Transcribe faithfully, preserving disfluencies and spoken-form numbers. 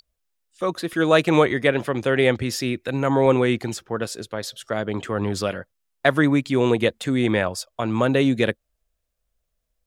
Folks, if you're liking what you're getting from thirty M P C, the number one way you can support us is by subscribing to our newsletter. Every week, you only get two emails. On Monday, you get a